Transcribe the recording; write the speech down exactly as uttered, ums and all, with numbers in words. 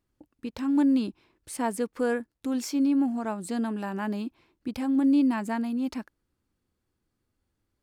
बिथांमोननि फिसाजोफोर तुलसीनि महराव जोनोम लानानै बिथांमोननि नाजानायनि थाखाय